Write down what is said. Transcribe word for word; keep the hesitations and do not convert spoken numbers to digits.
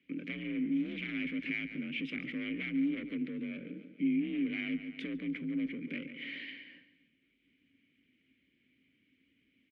但是名义上来说，他可能是想说让你有更多的余裕来做更充分的准备。